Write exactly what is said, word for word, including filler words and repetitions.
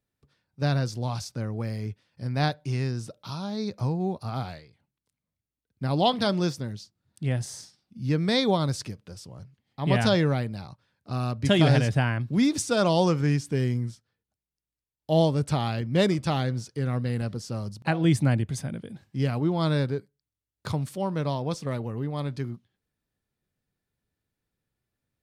that has lost their way, and that is I O I. Now, longtime listeners, yes, you may want to skip this one. I'm yeah. gonna tell you right now, uh, because tell you ahead of time. We've said all of these things all the time, many times in our main episodes. At least ninety percent of it. Yeah, we wanted to conform it all. What's the right word? We wanted to